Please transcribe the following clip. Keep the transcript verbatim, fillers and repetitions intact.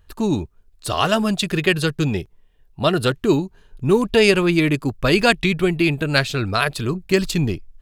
కు చాలా మంచి క్రికెట్ జట్టుంది. మన జట్టు నూట ఇరవై ఏడుకి పైగా టీ ట్వంటీ ఇంటర్నేషనల్ మ్యాచ్లు గెలిచింది.